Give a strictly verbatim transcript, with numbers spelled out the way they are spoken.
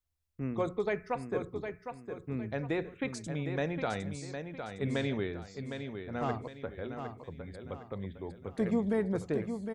Because because I trusted, because I trusted, and they fixed me many times, many times, in many ways, in many ways. And I'm like, what the hell? What the hell? But you've made mistakes.